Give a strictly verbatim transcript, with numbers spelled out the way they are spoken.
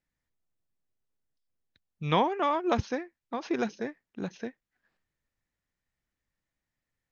No, no, la sé. No, sí la sé, la sé.